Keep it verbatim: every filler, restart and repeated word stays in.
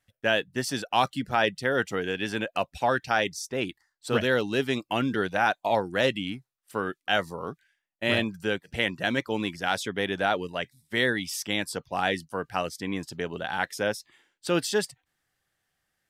that this is occupied territory, that is an apartheid state. So right. they're living under that already forever. And right. the pandemic only exacerbated that with like very scant supplies for Palestinians to be able to access. So it's just